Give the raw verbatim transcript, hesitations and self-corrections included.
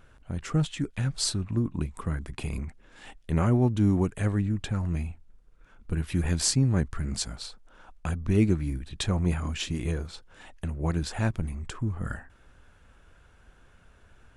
"I trust you absolutely," cried the King, "and I will do whatever you tell me. But if you have seen my princess, I beg of you to tell me how she is, and what is happening to her."